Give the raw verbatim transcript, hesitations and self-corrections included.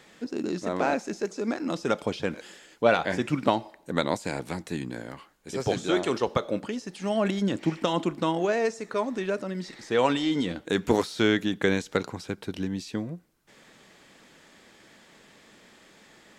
C'est, c'est, ah, pas, ouais. c'est cette semaine, non, c'est la prochaine. Voilà, ouais. c'est tout le temps. Et maintenant, c'est à vingt et une heures. Et, et ça, pour ceux bien. qui n'ont toujours pas compris, c'est toujours en ligne, tout le temps, tout le temps. Ouais, c'est quand déjà ton émission ? C'est en ligne. Et pour ceux qui ne connaissent pas le concept de l'émission ?